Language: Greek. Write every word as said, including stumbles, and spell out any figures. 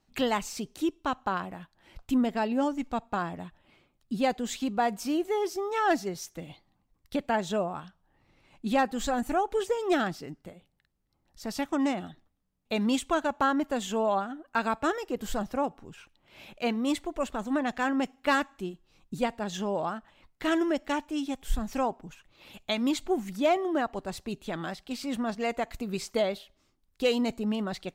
κλασική παπάρα, τη μεγαλειώδη παπάρα. Για τους χιμπατζίδες νοιάζεστε και τα ζώα. Για τους ανθρώπους δεν νοιάζετε. Σας έχω νέα. Εμείς που αγαπάμε τα ζώα, αγαπάμε και τους ανθρώπους. Εμείς που προσπαθούμε να κάνουμε κάτι για τα ζώα, κάνουμε κάτι για τους ανθρώπους. Εμείς που βγαίνουμε από τα σπίτια μας και εσείς μας λέτε ακτιβιστές και είναι τιμή μας και